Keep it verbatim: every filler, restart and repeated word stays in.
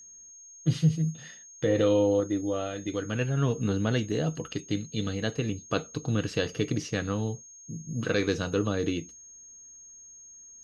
Pero de igual, de igual manera no, no es mala idea porque te- imagínate el impacto comercial que Cristiano regresando al Madrid.